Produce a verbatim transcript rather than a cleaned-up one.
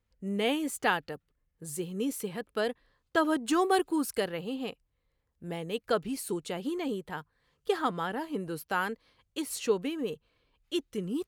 نئے start up ذہنی صحت پر توجہ مرکوز کر رہے ہیں! میں نے کبھی سوچا ہی نہیں تھا کہ ہمارا ہندوستان اس شعبے میں اتنی